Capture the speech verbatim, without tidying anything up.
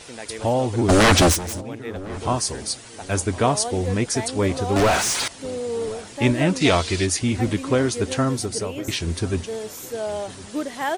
Paul who emerges apostles as the gospel makes its way to the west. In Antioch it is he who declares the terms of salvation to the Jews.